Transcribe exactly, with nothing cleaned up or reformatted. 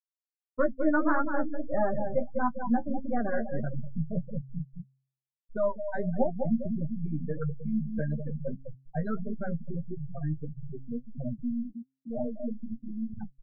First, we don't have to stick stuff, nothing together. So I hope you can see there are huge benefits. I know sometimes people find it difficult.